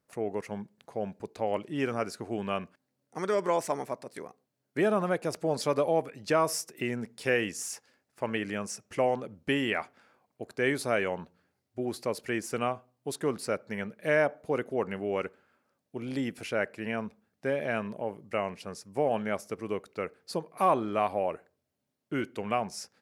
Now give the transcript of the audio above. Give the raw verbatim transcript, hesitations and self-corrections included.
frågor som kom på tal i den här diskussionen. Ja, men det var bra sammanfattat, Johan. Vi är denna vecka sponsrade av Just In Case, familjens plan B. Och det är ju så här, John, bostadspriserna och skuldsättningen är på rekordnivåer och livförsäkringen, det är en av branschens vanligaste produkter som alla har utomlands.